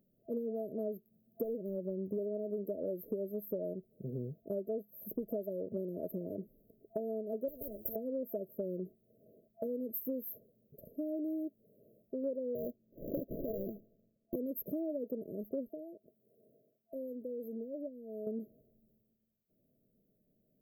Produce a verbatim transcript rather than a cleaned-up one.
and I went and I was getting one of them. The other one I didn't get was Heroes of Sale. Mm-hmm. Uh, just because I ran out of time. And I get to the library section, and it's this tiny little section, and it's kind of like an afterthought, and there's no line.